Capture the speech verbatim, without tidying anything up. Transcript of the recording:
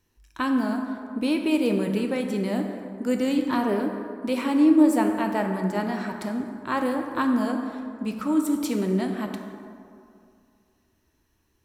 आङो बे बेरेमोदै बायदिनो गोदै आरो देहानि मोजां आदार मोनजानो हाथों आरो आङो बिखौ जुथि मोननो हाथों।